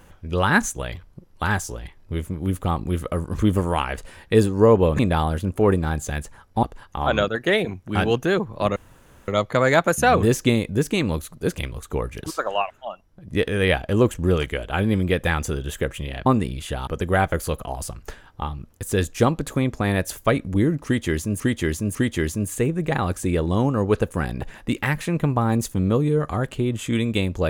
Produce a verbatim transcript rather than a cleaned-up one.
Lastly, lastly, we've we've come we've uh, we've arrived is Robo eighteen dollars and forty-nine cents. Um, Another game we uh, will do on a, an upcoming episode. This game this game looks this game looks gorgeous. It looks like a lot of fun. Yeah, yeah, it looks really good. I didn't even get down to the description yet on the eShop, but the graphics look awesome. Um, it says, jump between planets, fight weird creatures and creatures and creatures, and save the galaxy alone or with a friend. The action combines familiar arcade shooting gameplay